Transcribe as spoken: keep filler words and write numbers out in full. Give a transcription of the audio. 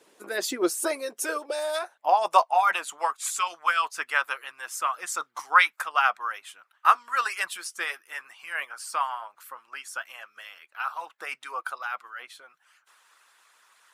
that she was singing too, man. All the artists worked so well together in this song. It's a great collaboration. I'm really interested in hearing a song from Lisa and Meg. I hope they do a collaboration.